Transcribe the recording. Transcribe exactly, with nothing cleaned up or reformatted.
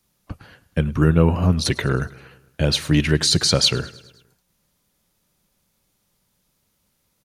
and Bruno Hunziker as Friedrich's successor.